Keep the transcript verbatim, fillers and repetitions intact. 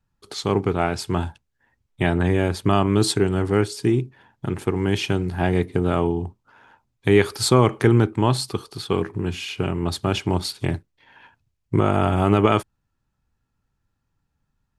اختصار بتاع اسمها. يعني هي اسمها مصر University Information حاجة كده، أو هي اختصار كلمة ماست، اختصار مش ما اسمهاش ماست يعني. ما أنا بقى